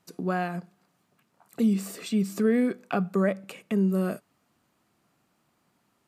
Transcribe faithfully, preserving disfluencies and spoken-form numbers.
where you th- she threw a brick in the